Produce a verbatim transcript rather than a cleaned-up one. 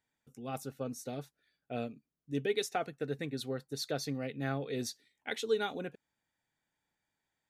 Lots of fun stuff. Um, the biggest topic that I think is worth discussing right now is actually not Winnipeg.